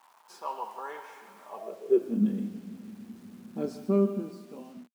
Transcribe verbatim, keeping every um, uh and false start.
celebration of Epiphany has focused on